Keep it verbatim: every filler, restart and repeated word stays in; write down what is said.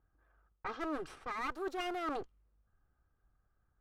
अहं साधु जानामि।